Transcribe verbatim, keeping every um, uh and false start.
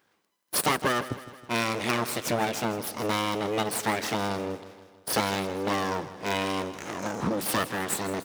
step up and handle situations, and then administration saying no, and uh, who's that person?